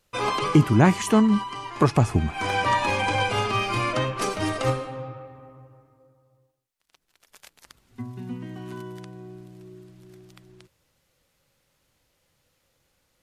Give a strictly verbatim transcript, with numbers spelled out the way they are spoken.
Ή τουλάχιστον προσπαθούμε.